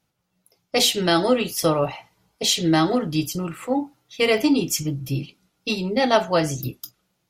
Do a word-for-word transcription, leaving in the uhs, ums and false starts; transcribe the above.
Acemma ur yettruḥ, acemma ur d-yettnulfu, kra din yettbeddil, i yenna Lavoisier.